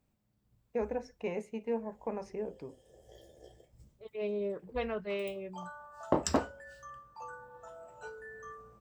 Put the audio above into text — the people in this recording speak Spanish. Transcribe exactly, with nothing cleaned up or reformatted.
¿Qué otros, qué sitios has conocido tú? Eh, bueno, de